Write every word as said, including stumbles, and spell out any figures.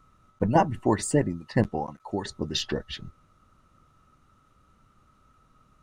but not before setting the temple on a course for destruction.